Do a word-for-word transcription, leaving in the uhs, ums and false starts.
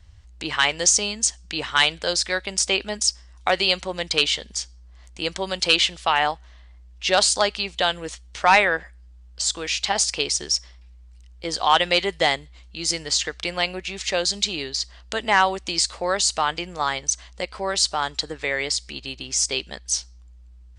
Behind the scenes, behind those Gherkin statements, are the implementations. The implementation file, just like you've done with prior Squish test cases, is automated then using the scripting language you've chosen to use, but now with these corresponding lines that correspond to the various B D D statements.